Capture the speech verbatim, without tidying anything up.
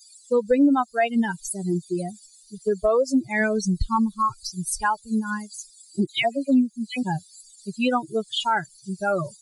"We'll bring them up right enough," said Anthea, "with their bows and arrows and tomahawks and scalping knives and everything you can think of, if you don't look sharp and go."